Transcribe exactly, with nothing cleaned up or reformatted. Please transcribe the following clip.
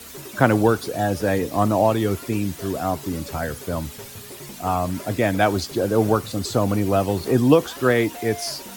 kind of works as a an audio theme throughout the entire film. Um, again, that was that works on so many levels. It looks great. It's